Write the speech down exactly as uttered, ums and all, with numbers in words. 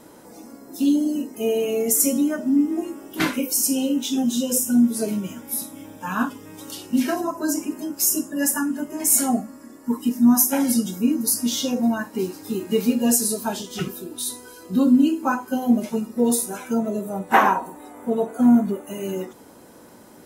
que é, seria muito eficiente na digestão dos alimentos, tá? Então, é uma coisa que tem que se prestar muita atenção, porque nós temos indivíduos que chegam a ter que, devido a essa esofagite de refluxo, dormir com a cama, com o encosto da cama levantado, colocando é,